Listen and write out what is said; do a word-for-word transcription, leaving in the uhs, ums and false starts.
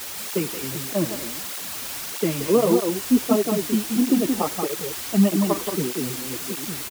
Safety and staying low, you slide the seat into the cockpit and then cross through.